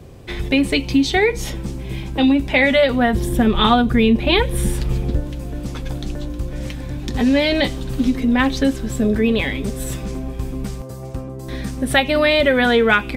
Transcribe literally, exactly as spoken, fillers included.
basic t-shirts, and we've paired it with some olive green pants. And then you can match this with some green earrings. The second way to really rock